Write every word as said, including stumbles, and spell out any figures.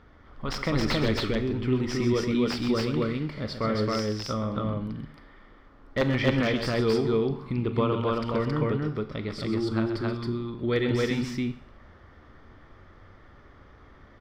I was kind of distracted. I didn't really see what he was playing as far as, as um, um, energy, energy types, types go, go in the bottom bottom left corner, corner, but I guess I guess we'll have to, have to wait and wait and see.